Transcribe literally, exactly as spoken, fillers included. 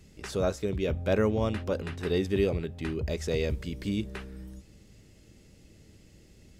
so that's going to be a better one. But in today's video, I'm going to do X A M P P.